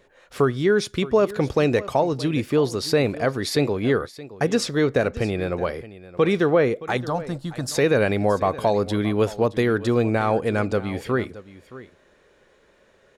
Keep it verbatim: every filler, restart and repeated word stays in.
For years, people have complained that Call of Duty feels the same every single year. I disagree with that opinion in a way. But either way, I don't think you can say that anymore about Call of Duty with what they are doing now in M W three.